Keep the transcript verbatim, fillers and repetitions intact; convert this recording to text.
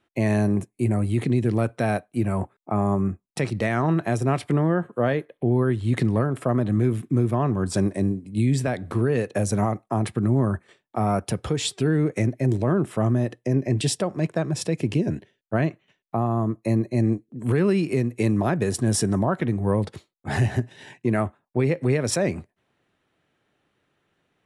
And, you know, you can either let that, you know, um, take you down as an entrepreneur, right? Or you can learn from it and move move onwards and, and use that grit as an entrepreneur uh, to push through and, and learn from it and, and just don't make that mistake again, right? Um, and and really in, in my business, in the marketing world, you know, we, we have a saying,